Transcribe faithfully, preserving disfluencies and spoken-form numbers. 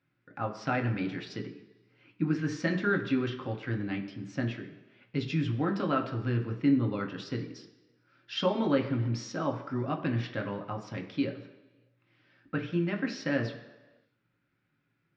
outside a major city. It was the center of Jewish culture in the nineteenth century, as Jews weren't allowed to live within the larger cities. Sholem Aleichem himself grew up in a shtetl outside Kiev. But he never says